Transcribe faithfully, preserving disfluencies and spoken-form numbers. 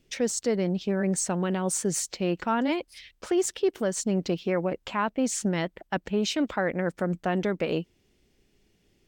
interested in hearing someone else's take on it, please keep listening to hear what Kathy Smith, a patient partner from Thunder Bay,